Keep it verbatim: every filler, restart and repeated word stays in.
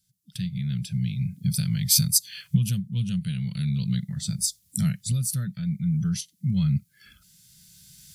taking them to mean, if that makes sense. We'll jump we'll jump in and, and it'll make more sense. All right, so let's start in, in verse one.